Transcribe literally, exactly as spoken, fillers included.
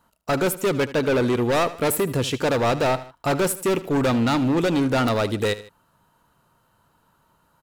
ಅಗಸ್ತ್ಯ ಬೆಟ್ಟಗಳಲ್ಲಿರುವ ಪ್ರಸಿದ್ಧ ಶಿಖರವಾದ ಅಗಸ್ತ್ಯರ್ ಕೂಡಂನ ಮೂಲ ನಿಲ್ದಾಣವಾಗಿದೆ.